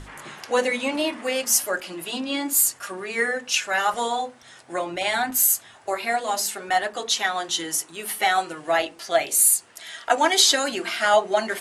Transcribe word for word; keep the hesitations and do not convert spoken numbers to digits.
Whether you need wigs for convenience, career, travel, romance, or hair loss from medical challenges, you've found the right place. I want to show you how wonderful